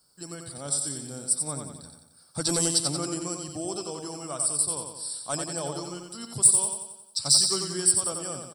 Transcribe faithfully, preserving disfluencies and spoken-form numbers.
을 당할 수도 있는 상황입니다. 하지만 이 장로님은 이 모든 어려움을 맞서서 아니 그냥 어려움을 뚫고서 자식을 위해서라면